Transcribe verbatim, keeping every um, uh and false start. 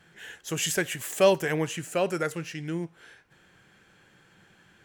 So she said she felt it, and when she felt it, that's when she knew